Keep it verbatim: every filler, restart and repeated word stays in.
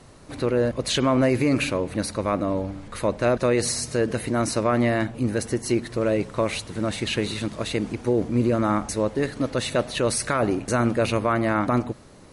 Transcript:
który otrzymał największą wnioskowaną kwotę. To jest dofinansowanie inwestycji, której koszt wynosi sześćdziesiąt osiem i pół miliona złotych. No to świadczy o skali zaangażowania banku.